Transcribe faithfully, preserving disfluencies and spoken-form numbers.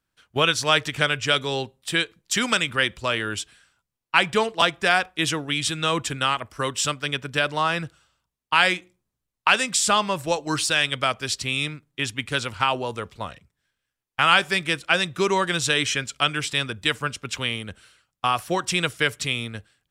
what it's like to kind of juggle too, too many great players. I don't like that as a reason, though, to not approach something at the deadline. I I think some of what we're saying about this team is because of how well they're playing. And I think it's I think good organizations understand the difference between uh, fourteen of fifteen